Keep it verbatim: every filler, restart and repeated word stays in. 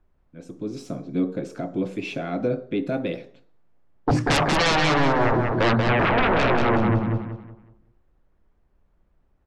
Nessa posição, entendeu? Com a escápula fechada, peito aberto.